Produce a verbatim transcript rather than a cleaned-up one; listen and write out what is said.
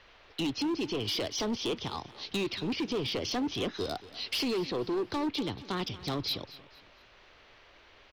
与经济建设相协调，与城市建设相结合，适应首都高质量发展要求。